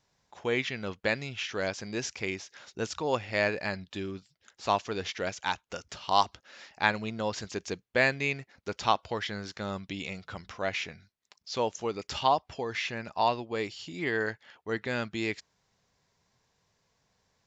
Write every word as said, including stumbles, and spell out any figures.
equation of bending stress, in this case, let's go ahead and do solve for the stress at the top. And we know since it's a bending, the top portion is going to be in compression. So for the top portion all the way here, we're going to be